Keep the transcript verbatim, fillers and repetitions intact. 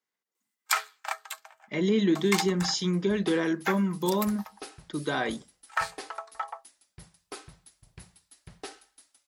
Elle est le deuxième single de l'album Born to Die.